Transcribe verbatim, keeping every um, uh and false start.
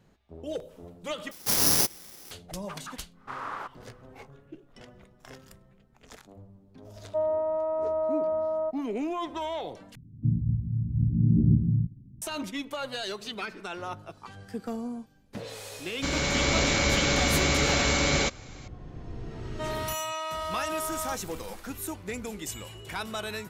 오! 누나 김... 야 맛있겠다. 오! 너무 맛있다. 싼 김밥이야. 역시 맛이 달라. 그거 냉국 김밥이야. 마이너스 사십오 도 급속 냉동 기술로 간 마르는